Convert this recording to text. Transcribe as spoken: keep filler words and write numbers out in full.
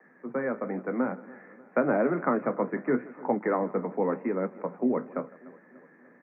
Så säger att han inte är med. Sen är det väl kanske att man tycker konkurrensen på forwardsidan är så pass hård så att